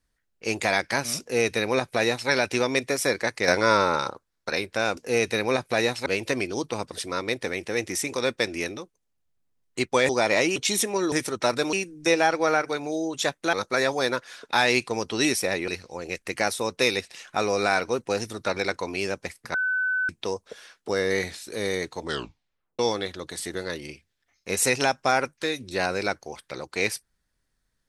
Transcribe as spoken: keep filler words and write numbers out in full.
En Caracas Ujú. eh, tenemos las playas relativamente cerca, quedan a treinta, eh, tenemos las playas veinte minutos aproximadamente, veinte veinticinco dependiendo. Y puedes jugar ahí muchísimo, disfrutar de muy de largo a largo. Hay muchas playas, las playas buenas. Hay, como tú dices, hay, o en este caso, hoteles a lo largo y puedes disfrutar de la comida, pescado, puedes eh, comer tones, lo que sirven allí. Esa es la parte ya de la costa, lo que es.